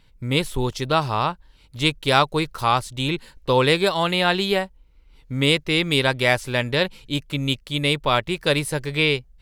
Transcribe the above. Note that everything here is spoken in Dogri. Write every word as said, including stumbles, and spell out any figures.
में सोचदा हा जे क्या कोई खास डील तौले गै औने आह्‌ली ऐ। में ते मेरा गैस सलैंडर इक निक्की नेही पार्टी करी सकगे।